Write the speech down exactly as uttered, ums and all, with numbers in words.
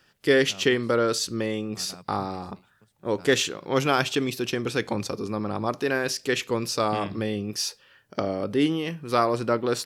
Cash, Chambers, Mings a o, Cash, možná ještě místo Chambers je Konca, to znamená Martinez, Cash, Konca, hmm. Mings, uh, Dyň, v záloze Douglas,